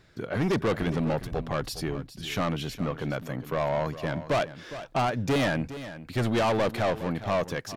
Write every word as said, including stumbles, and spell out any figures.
I think they broke it into multiple parts too. Sean is just milking that thing for all, all he can. But uh, Dan, because we all love California politics,